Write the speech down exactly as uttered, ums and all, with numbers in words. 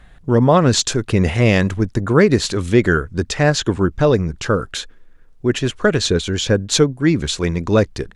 Romanus took in hand with the greatest of vigor the task of repelling the Turks, which his predecessors had so grievously neglected.